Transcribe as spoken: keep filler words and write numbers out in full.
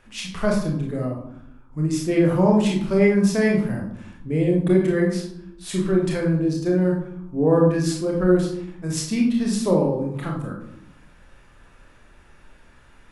She pressed him to go. When he stayed at home, she played and sang for him, made him good drinks, superintended his dinner, warmed his slippers, and steeped his soul in comfort.